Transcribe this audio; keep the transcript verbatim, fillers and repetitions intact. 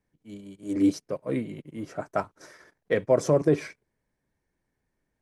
y, y listo, y, y ya está. Eh, por suerte,